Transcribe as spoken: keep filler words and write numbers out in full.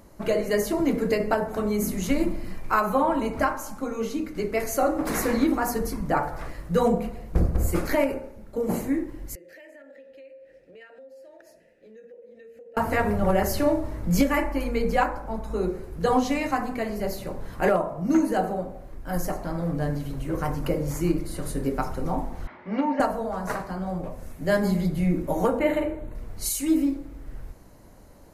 L'organisation n'est peut-être pas le premier sujet avant l'état psychologique des personnes qui se livrent à ce type d'acte. Donc, c'est très confus, c'est très imbriqué, mais à mon sens, il ne, il ne faut pas faire une relation directe et immédiate entre danger et radicalisation. Alors, nous avons un certain nombre d'individus radicalisés sur ce département. Nous avons un certain nombre d'individus repérés, suivis,